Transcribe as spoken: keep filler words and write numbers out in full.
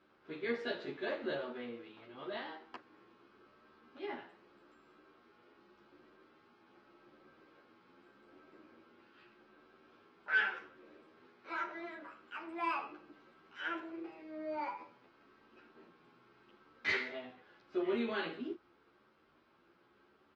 But you're such a good little baby, you know that? Yeah. Yeah. So what do you want to eat?